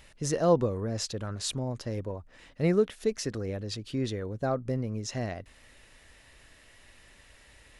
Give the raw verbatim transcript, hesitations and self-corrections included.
His elbow rested on a small table, and he looked fixedly at his accuser without bending his head.